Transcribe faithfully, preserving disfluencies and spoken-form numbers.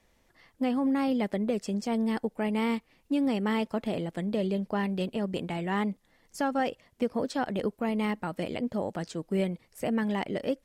Ngày hôm nay là vấn đề chiến tranh Nga-Ukraine, nhưng ngày mai có thể là vấn đề liên quan đến eo biển Đài Loan. Do vậy, việc hỗ trợ để Ukraine bảo vệ lãnh thổ và chủ quyền sẽ mang lại lợi ích